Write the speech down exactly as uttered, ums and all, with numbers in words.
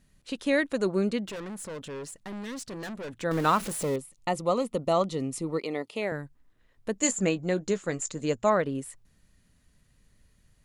She cared for the wounded German soldiers and nursed a number of German officers, as well as the Belgians who were in her care. But this made no difference to the authorities.